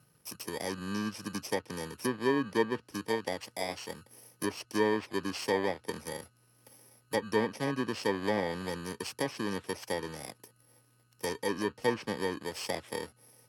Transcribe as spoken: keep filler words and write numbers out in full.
I need you to be checking in. If you're really good with people, that's awesome. Your skills will be so welcome here. But don't try and do this alone, when you, especially when you're first starting out. The, uh, your placement rate will suffer.